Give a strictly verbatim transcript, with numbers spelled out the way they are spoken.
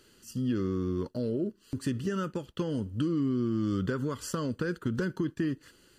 ici euh, en haut. Donc c'est bien important de d'avoir ça en tête, que d'un côté